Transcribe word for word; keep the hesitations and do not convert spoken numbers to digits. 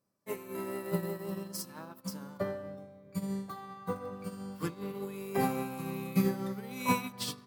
is half done. When we reach